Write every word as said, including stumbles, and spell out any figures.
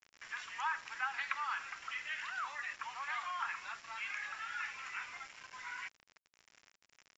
Just run without hanging on. Don't hang on. That's what I'm doing.